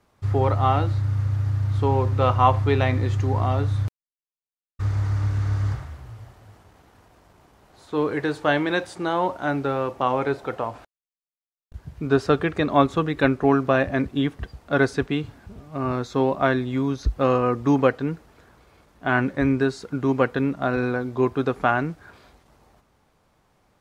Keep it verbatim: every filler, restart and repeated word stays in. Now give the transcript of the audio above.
four hours, so the halfway line is two hours. So it is five minutes now and the power is cut off. The circuit can also be controlled by an E F T recipe, uh, so I'll use a do button, and in this do button I'll go to the fan